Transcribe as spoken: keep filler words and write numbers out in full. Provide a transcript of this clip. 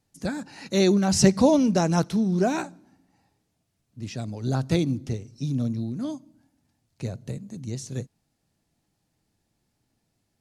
è una seconda natura, diciamo latente in ognuno, che attende di essere